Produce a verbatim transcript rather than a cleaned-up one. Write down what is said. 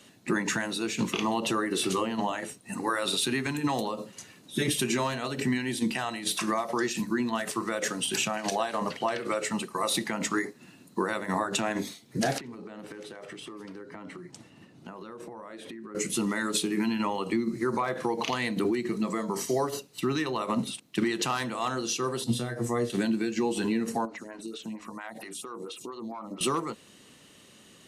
during transition from military to civilian life. And whereas the City of Indianola seeks to join other communities and counties through Operation Green Light for Veterans to shine a light on the plight of veterans across the country who are having a hard time connecting with benefits after serving their country. Now, therefore, I, Steve Richardson, Mayor of the City of Indianola, do hereby proclaim the week of November fourth through the eleventh to be a time to honor the service and sacrifice of individuals in uniform transitioning from active service. Furthermore, an observance